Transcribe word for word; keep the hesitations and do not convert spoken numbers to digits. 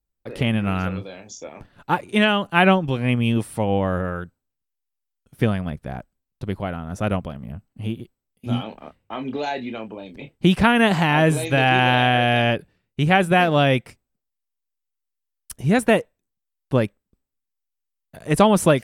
a Canon on there. So I, you know, I don't blame you for feeling like that. To be quite honest, I don't blame you. He, he no, I'm glad you don't blame me. He kind of has that. He has that like. He has that, like. It's almost like